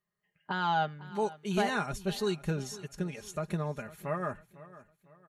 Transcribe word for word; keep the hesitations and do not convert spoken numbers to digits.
Um, well, yeah, especially because it's going to get stuck in all their fur.